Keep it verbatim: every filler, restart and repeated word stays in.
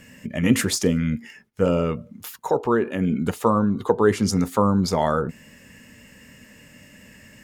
and interesting the corporate and the firm, the corporations and the firms are.